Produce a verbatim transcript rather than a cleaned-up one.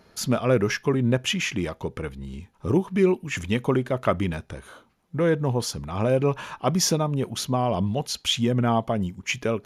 jsme ale do školy nepřišli jako první. Ruch byl už v několika kabinetech. Do jednoho jsem nahlédl, aby se na mě usmála moc příjemná paní učitelka